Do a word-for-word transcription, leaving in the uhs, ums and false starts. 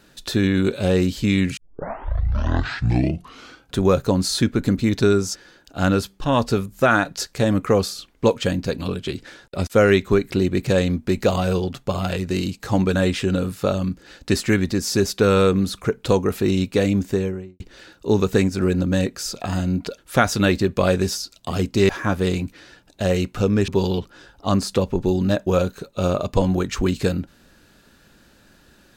to a huge to work on supercomputers. And as part of that, came across blockchain technology. I very quickly became beguiled by the combination of um, distributed systems, cryptography, game theory, all the things that are in the mix, and fascinated by this idea of having a permissible, unstoppable network uh, upon which we can